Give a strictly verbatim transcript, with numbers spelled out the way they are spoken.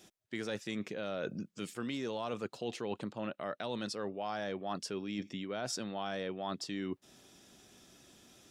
because I think uh, the, for me, a lot of the cultural component or elements are why I want to leave the U S and why I want to